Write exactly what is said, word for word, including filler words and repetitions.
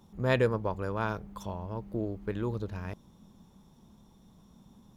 แม่เดินมาบอกเลยว่าขอกูเป็นลูกคนสุดท้าย